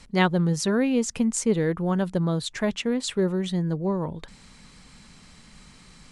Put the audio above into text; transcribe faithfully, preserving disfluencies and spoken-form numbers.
Now, the Missouri is considered one of the most treacherous rivers in the world.